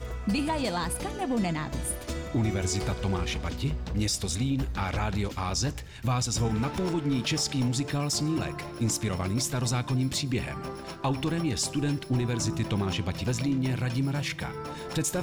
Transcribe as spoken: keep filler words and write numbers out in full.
Vyhraje láska nebo nenávist? Univerzita Tomáše Bati, město Zlín a Rádio á zet vás zvou na původní český muzikál Snílek, inspirovaný starozákonním příběhem. Autorem je student Univerzity Tomáše Bati ve Zlíně Radim Raška. Představ